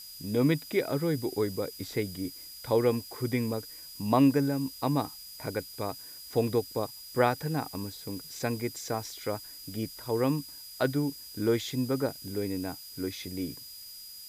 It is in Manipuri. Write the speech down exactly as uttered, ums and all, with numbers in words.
ꯅꯨꯃꯤꯠꯀꯤ ꯑꯔꯣꯏꯕ ꯑꯣꯏꯕ ꯏꯁꯩꯒꯤ ꯊꯧꯔꯝ ꯈꯨꯗꯤꯡꯃꯛ ꯃꯪꯒꯂꯝ ꯑꯃ ꯊꯥꯒꯠꯄ ꯐꯣꯡꯗꯣꯛꯄ, ꯄ꯭ꯔꯥꯔꯊꯅꯥ ꯑꯃꯁꯨꯡ ꯁꯪꯒꯤꯠ ꯁꯥꯁꯇ꯭ꯔꯒꯤ ꯊꯧꯔꯝ ꯑꯗꯨ ꯂꯣꯏꯁꯤꯟꯕꯒ ꯂꯣꯏꯅꯅ ꯂꯣꯏꯁꯤꯜꯂꯤ꯫